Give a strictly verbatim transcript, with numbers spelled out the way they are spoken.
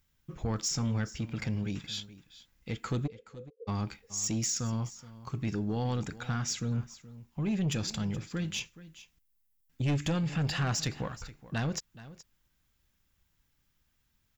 report somewhere people can read it. It could be a blog, seesaw, could be the wall of the classroom, or even just on your fridge. You've done fantastic work. Now it's